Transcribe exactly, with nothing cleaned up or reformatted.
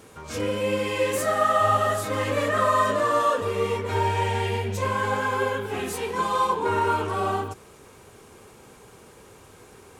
Jesus, living on a lowly manger, facing the world of